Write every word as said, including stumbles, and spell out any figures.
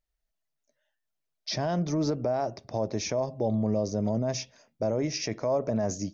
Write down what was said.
چند روز بعد پادشاه با ملازمانش برای شکار به نزدیکی